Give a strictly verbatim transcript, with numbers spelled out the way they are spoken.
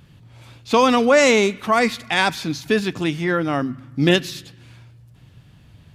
So in a way, Christ's absence physically here in our midst